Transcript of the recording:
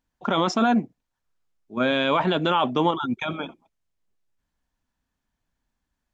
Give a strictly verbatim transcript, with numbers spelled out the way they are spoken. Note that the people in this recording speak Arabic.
بكره مثلا و... واحنا بنلعب دومنا نكمل.